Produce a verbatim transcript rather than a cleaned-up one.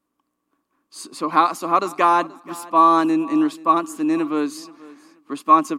So how so how does God respond in, in response to Nineveh's response of